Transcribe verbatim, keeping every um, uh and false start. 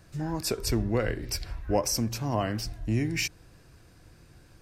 Smarter to wait, what sometimes you should